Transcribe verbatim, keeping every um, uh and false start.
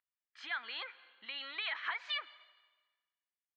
降临凛冽寒星。